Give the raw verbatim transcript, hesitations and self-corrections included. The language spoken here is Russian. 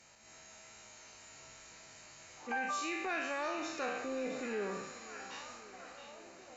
включи пожалуйста кухню